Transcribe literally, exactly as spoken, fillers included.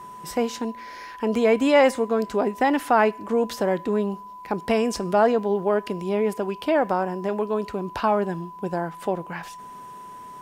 And the idea is we're going to identify groups that are doing campaigns and valuable work in the areas that we care about, and then we're going to empower them with our photographs.